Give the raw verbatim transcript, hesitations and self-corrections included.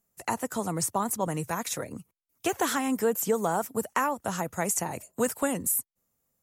ethical and responsible manufacturing. Get the high-end goods you'll love without the high price tag with Quince.